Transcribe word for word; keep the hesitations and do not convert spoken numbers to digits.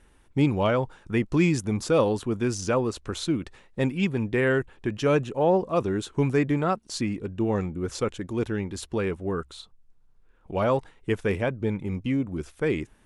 Meanwhile, they please themselves with this zealous pursuit, and even dare to judge all others whom they do not see adorned with such a glittering display of works. While, if they had been imbued with faith,